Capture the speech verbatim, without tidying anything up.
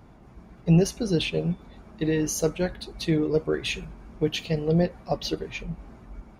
In this position, it is subject to libration, which can limit observation.